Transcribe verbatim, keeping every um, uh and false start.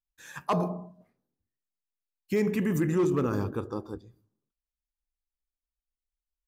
अब केन की भी वीडियोस बनाया करता था जी,